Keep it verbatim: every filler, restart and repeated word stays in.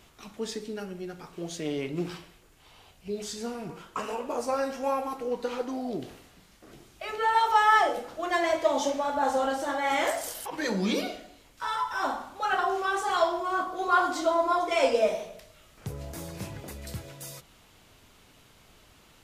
Après, c'est qui n'a arrivé n'a pas conseillé nous. Bon, c'est ça. Alors, le bazar, il faut avoir trop tard. Et voilà, on a l'intention de faire le bazar de sa mère. Ah, ben oui. Ah, ah, moi, là, on m'a ça, on m'a dit, on m'a dit,